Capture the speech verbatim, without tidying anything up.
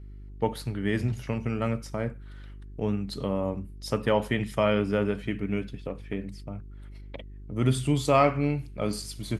Boxen gewesen, schon für eine lange Zeit. Und äh, es hat ja auf jeden Fall sehr, sehr viel benötigt, auf jeden Fall. Würdest du sagen, also es ist ein bisschen